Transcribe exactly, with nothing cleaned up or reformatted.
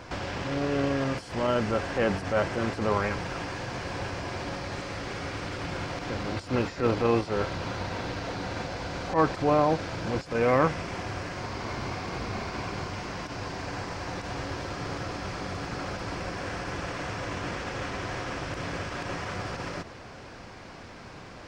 And slide the heads back into the ramp. And just make sure those are parked well, which they are.